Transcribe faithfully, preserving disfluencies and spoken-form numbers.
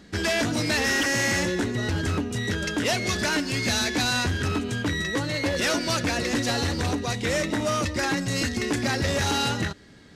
Eu mo kale chale mo kwa ke bu o kanyi